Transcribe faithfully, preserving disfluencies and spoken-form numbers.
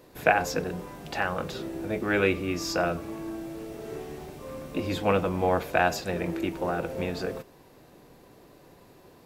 faceted talent. I think really he's uh, he's one of the more fascinating people out of music.